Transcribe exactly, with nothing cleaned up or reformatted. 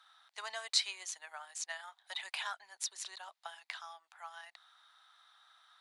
There were no tears in her eyes now, and her countenance was lit up by a calm pride.